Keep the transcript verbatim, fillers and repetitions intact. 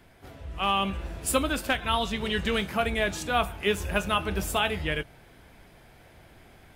Um, some of this technology, when you're doing cutting-edge stuff, is has not been decided yet.